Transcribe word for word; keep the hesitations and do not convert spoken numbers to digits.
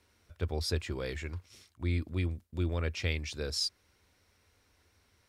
situation. We we we want to change this.